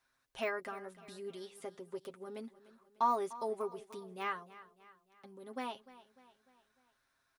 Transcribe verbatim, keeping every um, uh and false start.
"Paragon of beauty," said the wicked woman, "all is over with thee now," and went away.